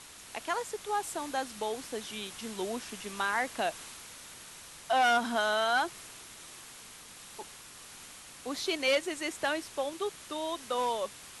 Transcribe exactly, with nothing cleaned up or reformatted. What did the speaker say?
Aquela situação das bolsas de, de luxo, de marca. Aham. Uhum. Os chineses estão expondo tudo.